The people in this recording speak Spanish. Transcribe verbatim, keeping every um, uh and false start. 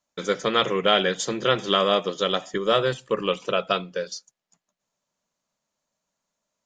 desde zonas rurales son trasladados a las ciudades por los tratantes.